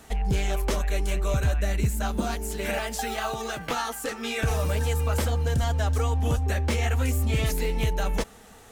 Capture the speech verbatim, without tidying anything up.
Не в коконе города рисовать след. Раньше я улыбался миру, мы не способны на добро, будто первый снег. Все недовольны.